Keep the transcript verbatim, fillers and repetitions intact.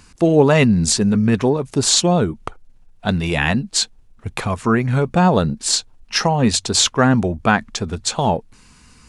fall ends in the middle of the slope, and the ant, recovering her balance, tries to scramble back to the top.